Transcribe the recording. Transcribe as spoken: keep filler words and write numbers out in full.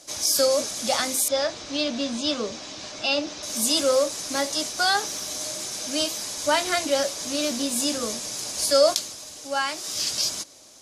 So the answer will be zero. And zero multiple with one hundred will be zero. So one